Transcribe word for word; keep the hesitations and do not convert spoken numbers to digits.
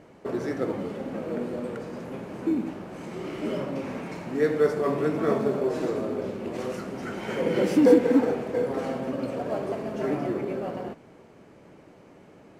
Busy था ये press conference में हमसे पोस्ट कर रहा है।